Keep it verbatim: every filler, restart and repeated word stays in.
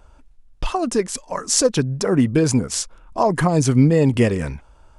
Politics are such a dirty business. All kinds of men get in.